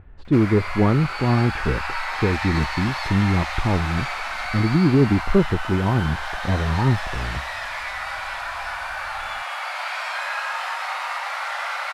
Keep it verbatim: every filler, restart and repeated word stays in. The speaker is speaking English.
Let's do this one fly trick, says Ulysses to Neoptolemus, and we will be perfectly honest at our last one.